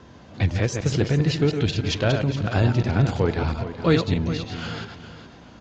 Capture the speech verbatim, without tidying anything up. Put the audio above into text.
Ein Fest, das lebendig wird durch die Gestaltung von allen, die daran Freude haben. Euch nämlich.